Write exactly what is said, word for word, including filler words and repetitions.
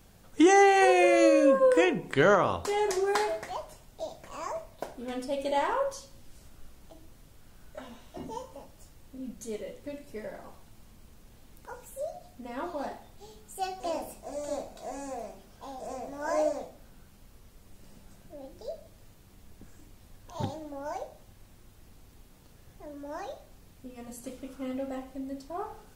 Yay! Woo! Good girl. Good work. You want to take it out? You did it. Good girl. Now what? You're going to stick the candle back in the top?